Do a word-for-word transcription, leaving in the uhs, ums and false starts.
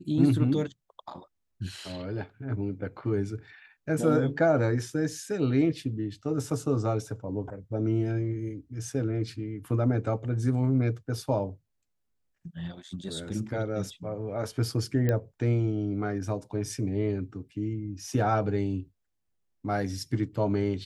e instrutor Uhum. de fala. Olha, é muita coisa. Essa, Então, cara, isso é excelente, bicho. Todas essas suas áreas que você falou, cara, para mim é excelente e fundamental para desenvolvimento pessoal. né, hoje em dia é super As caras, importante, né? as pessoas que já têm mais autoconhecimento, que se abrem mais espiritualmente,